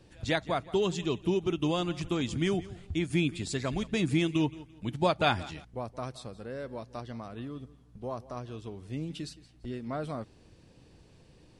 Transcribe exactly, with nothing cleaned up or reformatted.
dia quatorze de outubro do ano de dois mil e vinte. Seja muito bem-vindo, muito boa tarde. Boa tarde, Sodré, boa tarde, Amarildo, boa tarde aos ouvintes e mais uma vez